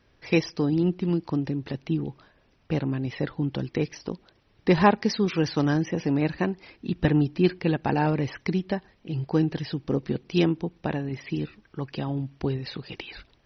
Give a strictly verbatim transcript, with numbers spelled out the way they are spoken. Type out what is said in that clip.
gesto íntimo y contemplativo, permanecer junto al texto, dejar que sus resonancias emerjan y permitir que la palabra escrita encuentre su propio tiempo para decir lo que aún puede sugerir.